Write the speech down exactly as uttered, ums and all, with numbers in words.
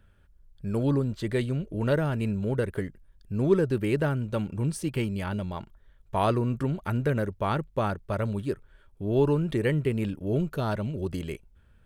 நூலுஞ் சிகையும் உணராநின் மூடர்கள் நூலது வேதாந்தம் நுண்சிகை ஞானமாம் பாலொன்றும் அந்தணர் பார்ப்பார் பரமுயிர் ஓரொன் றிரண்டெனில் ஓங்காரம் ஓதிலே.